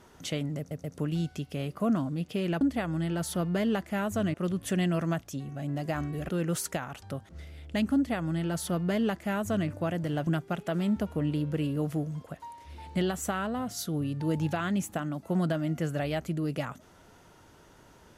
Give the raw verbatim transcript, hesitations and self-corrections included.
vicende politiche e economiche, la incontriamo nella sua bella casa di produzione normativa, indagando il e lo scarto. La incontriamo nella sua bella casa nel cuore di un appartamento con libri ovunque. Nella sala, sui due divani, stanno comodamente sdraiati due gatti.